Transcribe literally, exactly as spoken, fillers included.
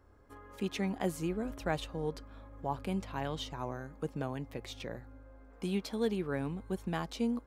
featuring a zero-threshold walk-in tile shower with Moen fixture. The utility room with matching